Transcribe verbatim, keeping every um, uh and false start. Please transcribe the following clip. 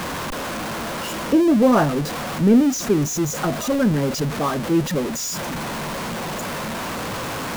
In the wild, many species are pollinated by beetles.